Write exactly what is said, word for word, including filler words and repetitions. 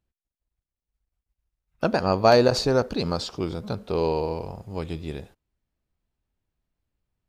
Vabbè, ma vai la sera prima, scusa, tanto voglio dire.